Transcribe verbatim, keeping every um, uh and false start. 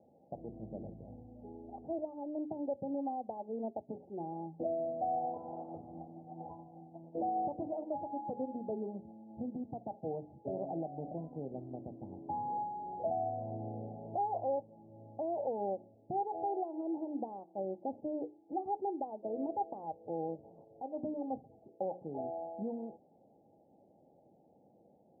Tapos na talaga. Kailangan mong tanggapin yung mga bagay na tapos na. Tapos ang masakit pa dun, di ba yung hindi pa tapos, pero alam mo kung kailang matatapos. Oo, oo. Pero kailangan handa kayo kasi lahat ng bagay matatapos. Ano ba yung mas okay? Yung